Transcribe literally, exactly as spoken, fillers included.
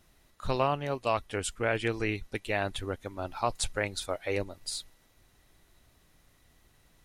Colonial doctors gradually began to recommend hot springs for ailments.